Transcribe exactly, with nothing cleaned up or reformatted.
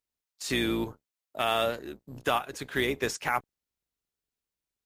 to uh, to create this cap